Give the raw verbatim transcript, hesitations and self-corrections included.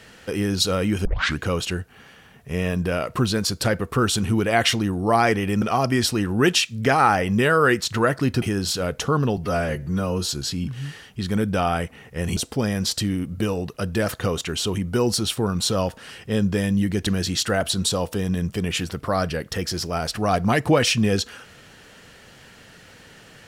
is a youth coaster and uh, presents a type of person who would actually ride it. And obviously, Rich Guy narrates directly to his uh, terminal diagnosis. He mm-hmm. He's going to die, and he plans to build a death coaster. So he builds this for himself, and then you get to him as he straps himself in and finishes the project, takes his last ride. My question is,